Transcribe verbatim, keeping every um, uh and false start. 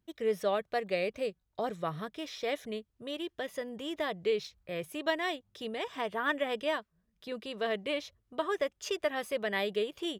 एक रिज़ॉर्ट पर गए थे और वहाँ के शेफ ने मेरी पसंदीदा डिश ऐसी बनाई कि मैं हैरान रह गया, क्योंकि वह डिश बहुत अच्छी तरह से बनाई गई थी।